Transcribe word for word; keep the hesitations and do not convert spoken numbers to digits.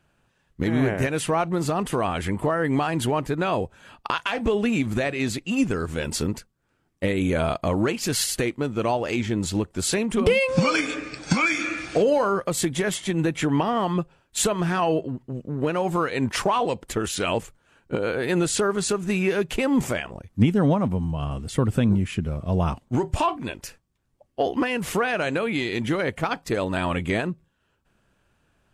Maybe yeah. with Dennis Rodman's entourage. Inquiring minds want to know. I, I believe that is either, Vincent, a uh, a racist statement that all Asians look the same to him, Ding! Bully! Bully! Or a suggestion that your mom somehow went over and trolloped herself uh, in the service of the uh, Kim family. Neither one of them, uh, the sort of thing you should uh, allow. Repugnant. Old man Fred, I know you enjoy a cocktail now and again.